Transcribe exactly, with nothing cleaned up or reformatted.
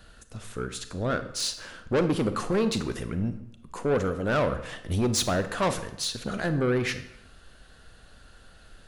The first glance. One became acquainted with him in a quarter of an hour, and he inspired confidence, if not admiration.